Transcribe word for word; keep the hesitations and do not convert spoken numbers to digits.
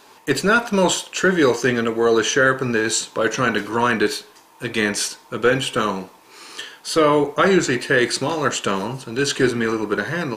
It's not the most trivial thing in the world to sharpen this by trying to grind it against a bench stone. So I usually take smaller stones, and this gives me a little bit of handle.